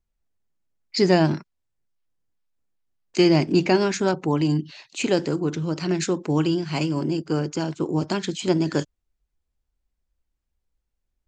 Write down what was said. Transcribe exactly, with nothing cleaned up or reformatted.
是的，对的，你刚刚说到柏林，去了德国之后，他们说柏林还有那个叫做我当时去的那个